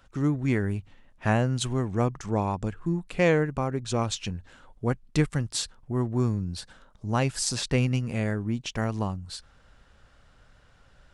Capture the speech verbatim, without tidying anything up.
grew weary, hands were rubbed raw, but who cared about exhaustion? What difference were wounds? Life-sustaining air reached our lungs.